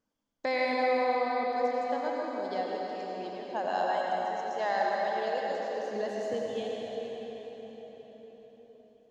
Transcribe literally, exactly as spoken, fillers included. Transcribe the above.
Pero, pues, yo estaba como ya de que bien enfadada, entonces, o sea, la mayoría de cosas, pues, sí las hice bien.